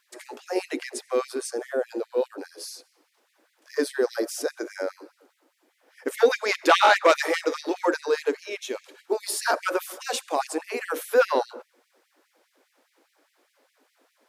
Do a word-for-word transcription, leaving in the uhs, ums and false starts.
and complained against Moses and Aaron in the wilderness. The Israelites said to them, "If only we had died by the hand of the Lord in the land of Egypt, when we sat by the flesh pots and ate our fill."